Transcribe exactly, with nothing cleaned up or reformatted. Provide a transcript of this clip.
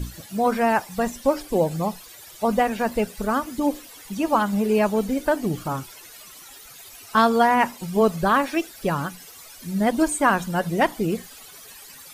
може безкоштовно одержати правду Євангелія води та духа. Але вода життя недосяжна для тих,